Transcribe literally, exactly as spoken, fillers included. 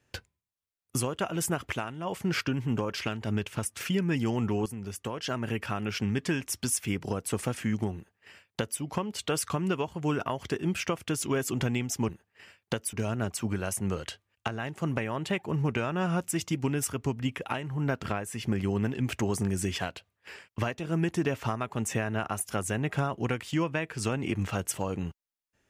Sollte alles nach Plan laufen, stünden Deutschland damit fast vier Millionen Dosen des deutsch-amerikanischen Mittels bis Februar zur Verfügung. Dazu kommt, dass kommende Woche wohl auch der Impfstoff des U S-Unternehmens Moderna zugelassen wird. Allein von BioNTech und Moderna hat sich die Bundesrepublik hundertdreißig Millionen Impfdosen gesichert. Weitere Mittel der Pharmakonzerne AstraZeneca oder CureVac sollen ebenfalls folgen.